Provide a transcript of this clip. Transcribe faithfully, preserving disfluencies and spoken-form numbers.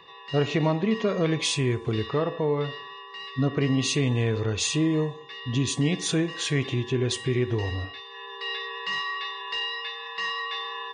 архимандрита Алексея Поликарпова на принесение в Россию десницы святителя Спиридона.